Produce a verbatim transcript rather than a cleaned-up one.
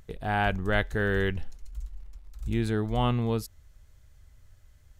add record user one was